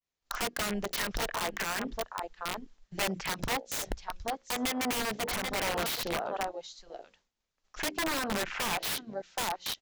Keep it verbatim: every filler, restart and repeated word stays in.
click on the template icon, template icon, then templates, templates, and then the name of the template I wish to load. I wish to load. Clicking on refresh, refresh